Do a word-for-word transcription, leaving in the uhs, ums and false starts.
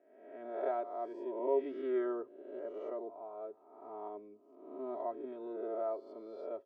And obviously the Moby here, we have the shuttle pod. Um, talking a little bit about some of the stuff